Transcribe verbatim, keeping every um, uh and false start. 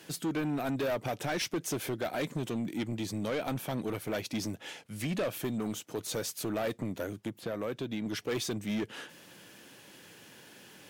Bist du denn an der Parteispitze für geeignet, um eben diesen Neuanfang oder vielleicht diesen Wiederfindungsprozess zu leiten? Da gibt es ja Leute, die im Gespräch sind wie